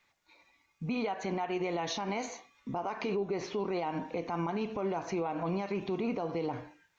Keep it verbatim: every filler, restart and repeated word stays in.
Bilatzen ari dela esanez, badakigu gezurrean eta manipulazioan oinarriturik daudela.